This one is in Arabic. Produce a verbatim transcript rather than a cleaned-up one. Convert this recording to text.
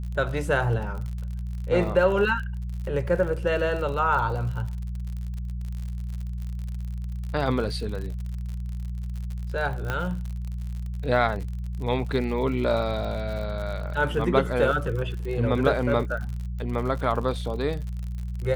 طب دي سهلة يا عم. ايه اه الدولة اللي كتبت لا اله الا الله على علمها؟ ايه يا عم الاسئله دي؟ سهل ها. يعني ممكن نقول آه، انا مش هديك المملكه اختيارات يا باشا، كتير لو اديتك المملكه اختيارات المم... هتعرف. المملكه العربيه السعوديه.